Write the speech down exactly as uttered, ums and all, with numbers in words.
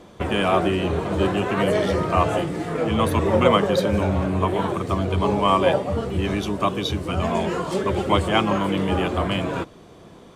Che ha dei, degli ottimi risultati. Il nostro problema è che essendo un lavoro prettamente manuale i risultati si vedono dopo qualche anno, non immediatamente.